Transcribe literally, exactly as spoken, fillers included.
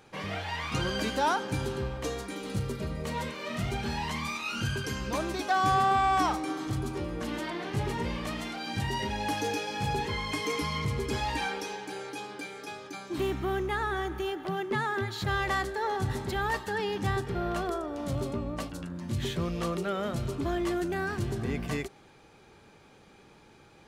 নন্দিতা, নন্দিতা, দেব না দেব না সাড়া তো যতই ডাকো, শোনো না বলো না দেখে